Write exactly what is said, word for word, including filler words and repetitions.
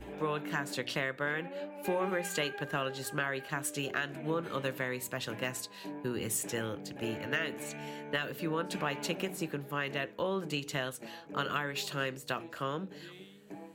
broadcaster Claire Byrne, former state pathologist Mary Cassidy, and one other very special guest who is still to be announced. Now, if you want to buy tickets, you can find out all the details on irish times dot com.